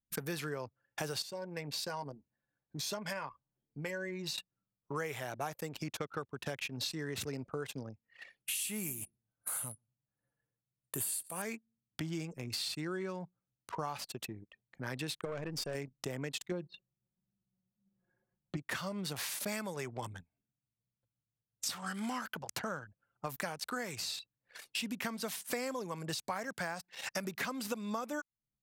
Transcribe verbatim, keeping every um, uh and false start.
of Israel has a son named Salmon, who somehow marries Rahab. I think he took her protection seriously and personally. She, despite being a serial prostitute, can I just go ahead and say damaged goods, becomes a family woman. It's a remarkable turn of God's grace. She becomes a family woman despite her past and becomes the mother